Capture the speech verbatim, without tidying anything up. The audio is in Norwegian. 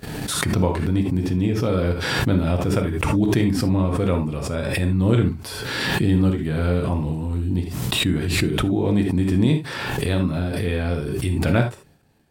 Skal tilbake til nitten nittini, så er det, mener jeg at det er særlig to ting som har forandret seg enormt i Norge anno tjue tjueto og nitten nittini. En er internett.